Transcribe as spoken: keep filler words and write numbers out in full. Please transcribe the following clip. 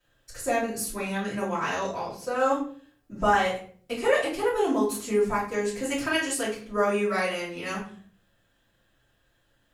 because I haven't swam in a while also, but it could have it could have been a multitude of factors because they kind of just like throw you right in, you know.